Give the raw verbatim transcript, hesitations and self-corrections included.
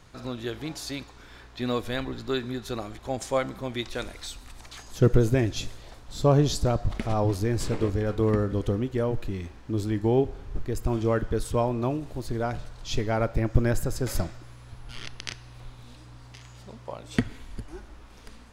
no dia vinte e cinco de novembro de dois mil e dezenove, conforme convite anexo. Senhor presidente, só registrar a ausência do vereador doutor Miguel, que nos ligou, por questão de ordem pessoal, não conseguirá chegar a tempo nesta sessão. Não pode.